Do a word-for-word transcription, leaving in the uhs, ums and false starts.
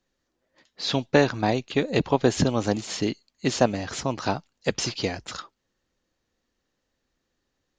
Son père Mike est professeur dans un lycée et sa mère Sandra est psychiatre.